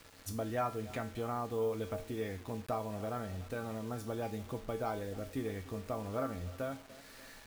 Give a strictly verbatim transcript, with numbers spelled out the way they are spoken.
sbagliato in campionato le partite che contavano veramente, non ha mai sbagliato in Coppa Italia le partite che contavano veramente,